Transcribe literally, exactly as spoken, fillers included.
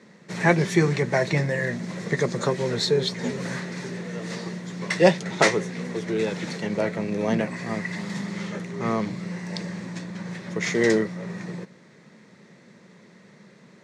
How did it feel to get back in there and pick up a couple of assists? Yeah, I was, I was really happy to come back on the lineup. Um, um, for sure.